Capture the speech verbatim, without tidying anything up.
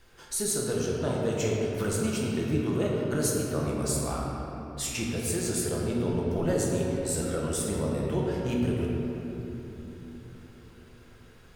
се съдържат най-вече в различните видове растителни масла. Считат се за сравнително полезни за храносмилането и предотвратяването